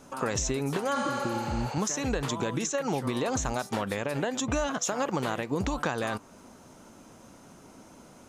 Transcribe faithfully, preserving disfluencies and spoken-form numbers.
racing dengan mesin dan juga desain mobil yang sangat modern dan juga sangat menarik untuk kalian.